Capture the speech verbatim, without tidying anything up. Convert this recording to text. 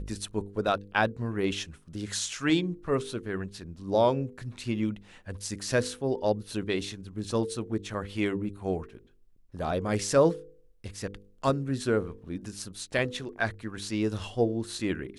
this book without admiration for the extreme perseverance and long continued and successful observation, the results of which are here recorded. And I myself accept unreservedly the substantial accuracy of the whole series.